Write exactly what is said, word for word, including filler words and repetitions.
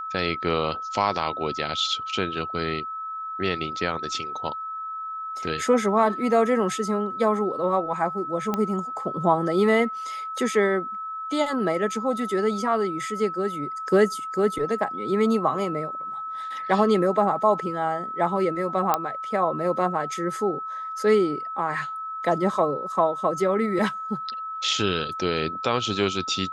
在一个发达国家，甚至会面临这样的情况。对，说实话，遇到这种事情，要是我的话，我还会，我是会挺恐慌的，因为就是电没了之后，就觉得一下子与世界隔绝、隔绝、隔绝的感觉，因为你网也没有了嘛，然后你也没有办法报平安，然后也没有办法买票，没有办法支付，所以，哎呀，感觉好好好焦虑啊。是，对，当时就是提